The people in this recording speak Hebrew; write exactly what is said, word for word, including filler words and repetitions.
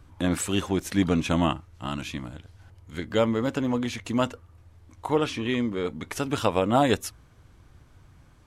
הם הפריחו אצלי בנשמה, האנשים האלה. וגם באמת אני מרגיש שכמעט כל השירים, קצת בכוונה, יצאו.